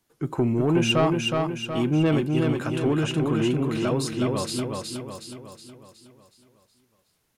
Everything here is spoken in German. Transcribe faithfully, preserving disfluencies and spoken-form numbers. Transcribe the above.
ökumenischer Ebene mit ihrem katholischen Kollegen Klaus Liebers.